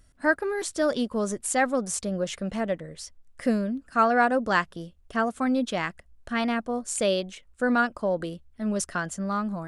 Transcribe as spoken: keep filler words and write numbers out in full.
Herkimer still equals its several distinguished competitors: Coon, Colorado Blackie, California Jack, Pineapple, Sage, Vermont Colby, and Wisconsin Longhorn.